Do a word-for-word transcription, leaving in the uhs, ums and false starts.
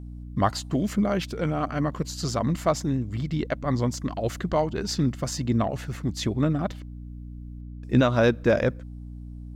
Magst du vielleicht äh, einmal kurz zusammenfassen, wie die App ansonsten aufgebaut ist und was sie genau für Funktionen hat? Innerhalb der App